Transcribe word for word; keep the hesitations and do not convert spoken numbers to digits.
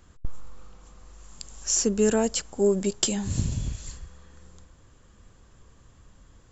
собирать кубики